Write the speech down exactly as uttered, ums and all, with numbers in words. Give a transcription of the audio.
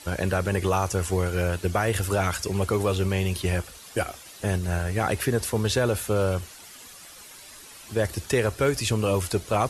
Uh, en daar ben ik later voor uh, erbij gevraagd, omdat ik ook wel eens een meninkje heb. Ja. En uh, ja, ik vind het voor mezelf uh, werkt het therapeutisch om erover te praten.